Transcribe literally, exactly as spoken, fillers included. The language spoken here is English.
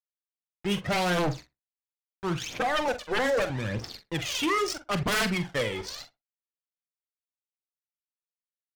Because for Charlotte's role in this, if she's a babyface,